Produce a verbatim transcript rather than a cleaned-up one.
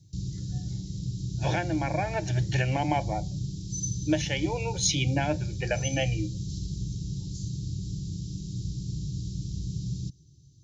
بغان مرة ad bedlen amaḍal maca yiwen ur s-yenna ad bedleɣ iman-iw.